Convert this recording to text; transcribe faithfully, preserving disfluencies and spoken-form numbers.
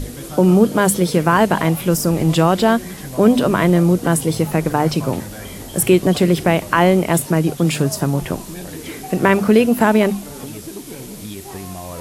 um mutmaßliche Wahlbeeinflussung in Georgia und um eine mutmaßliche Vergewaltigung. Es gilt natürlich bei allen erstmal die Unschuldsvermutung. Mit meinem Kollegen Fabian